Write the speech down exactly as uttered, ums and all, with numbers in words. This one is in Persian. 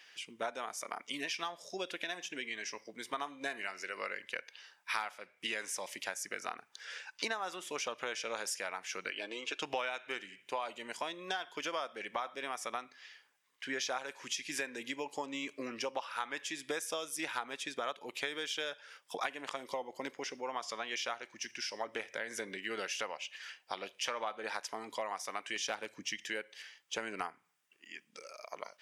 شون بده مثلا اینشون هم خوبه، تو که نمیتونی بگی اینشون خوب نیست. منم نمیرم زیر بار اینکه حرف بی انصافی کسی بزنه. اینم از اون سوشال پرشر حس کردم شده، یعنی اینکه تو باید بری، تو اگه میخوای نه کجا باید بری؟ باید بری مثلا توی شهر کوچیکی زندگی بکنی، اونجا با همه چیز بسازی، همه چیز برات اوکی بشه. خب اگه میخوای این کارو بکنی پشو برو مثلا یه شهر کوچیک تو شمال بهترین زندگی رو داشته باش. حالا چرا باید بری حتما اون کارو مثلا توی شهر کوچیک توی چه میدونم حالا